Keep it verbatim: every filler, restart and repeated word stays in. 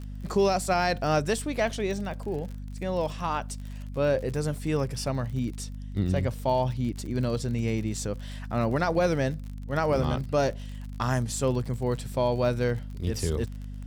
Cool outside. Uh, this week actually isn't that cool. It's getting a little hot, but it doesn't feel like a summer heat. Mm-hmm. It's like a fall heat, even though it's in the eighties. So I don't know. We're not weathermen. We're not we're weathermen, not. But I'm so looking forward to fall weather. Me it's, too. It's,